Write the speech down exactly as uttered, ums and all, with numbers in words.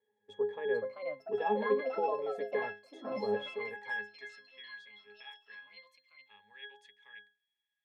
We're kind of, we're kind of without having to pull the music back too much, so it kind of disappears into the background. Um, we're able to kind of